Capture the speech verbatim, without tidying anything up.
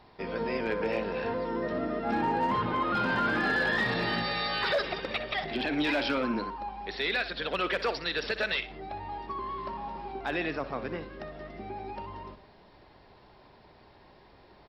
Ipanema è belle. J'aime mieux la jaune. Essayez-la, c'est une Renault quatorze née de cette année. Allez les enfants, venez.